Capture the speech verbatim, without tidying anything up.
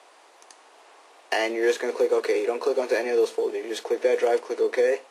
and you're just going to click OK. You don't click onto any of those folders. You just click that drive, click OK,